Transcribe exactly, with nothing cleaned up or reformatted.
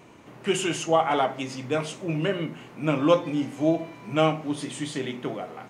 que ce soit à la présidence ou même dans l'autre niveau dans le processus électoral.